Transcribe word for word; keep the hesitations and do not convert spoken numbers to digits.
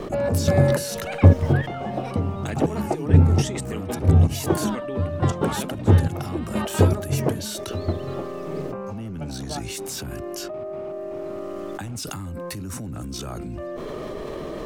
Du siehst, nichts, bis du mit der Arbeit fertig bist. Nehmen Sie sich Zeit. eins a Telefonansagen.